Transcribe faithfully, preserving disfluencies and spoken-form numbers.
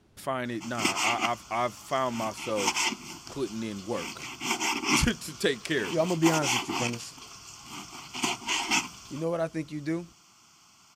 Find it, nah, I, I've, I've found myself putting in work to, to take care of it. Yo, I'm going to be honest with you, Prentice. You know what I think you do?